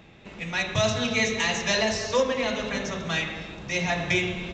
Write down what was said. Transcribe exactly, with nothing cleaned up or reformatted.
In my personal case, as well as so many other friends of mine, they have been